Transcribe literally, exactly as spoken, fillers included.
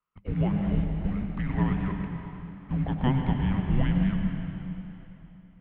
Pilaaja, jonka kantavia voimia